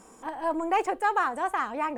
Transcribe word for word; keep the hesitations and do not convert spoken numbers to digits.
เออเออมึงได้ชุดเจ้าบ่าวเจ้าสาวยัง